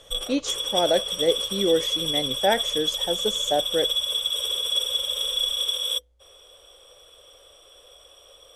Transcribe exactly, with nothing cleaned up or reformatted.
Each product that he or she manufactures has a separate